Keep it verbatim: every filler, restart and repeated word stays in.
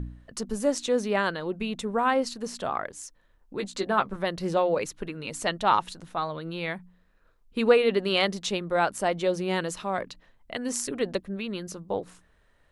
To possess Josiana would be to rise to the stars, which did not prevent his always putting the ascent off to the following year. He waited in the antechamber outside Josiana's heart, and this suited the convenience of both.